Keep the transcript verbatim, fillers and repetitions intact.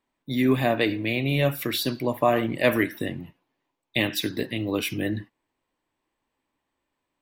"You have a mania for simplifying everything," answered the Englishman.